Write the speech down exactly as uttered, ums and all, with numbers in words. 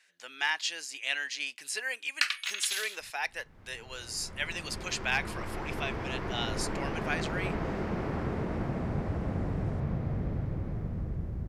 the matches, the energy, considering even considering the fact that it was everything was pushed back for a forty-five minute uh, storm advisory.